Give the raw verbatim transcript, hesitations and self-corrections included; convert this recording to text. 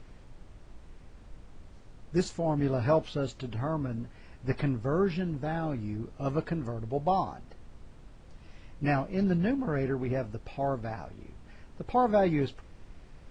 This formula helps us determine the conversion value of a convertible bond. Now, in the numerator we have the par value. The par value is